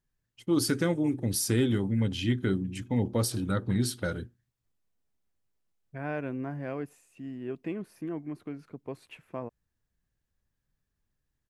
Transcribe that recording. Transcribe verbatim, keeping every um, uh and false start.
Tipo, você tem algum conselho, alguma dica de como eu posso lidar com isso, cara? Cara, na real, esse eu tenho sim algumas coisas que eu posso te falar.